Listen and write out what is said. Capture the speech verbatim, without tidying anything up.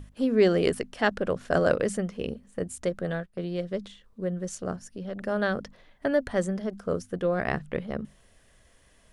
"He really is a capital fellow, isn't he?" said Stepan Arkadyevitch, when Veslovsky had gone out, and the peasant had closed the door after him.